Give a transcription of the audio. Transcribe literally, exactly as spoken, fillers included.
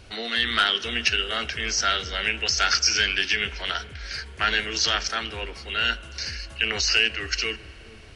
تمام این مردمی که دارن تو این سرزمین با سختی زندگی میکنن. من امروز رفتم داروخونه، یه نسخه دکتر